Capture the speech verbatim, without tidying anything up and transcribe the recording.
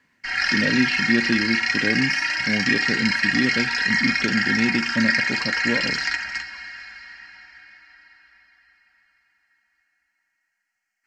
Spinelli studierte Jurisprudenz, promovierte im Zivilrecht und übte in Venedig seine Advokatur aus.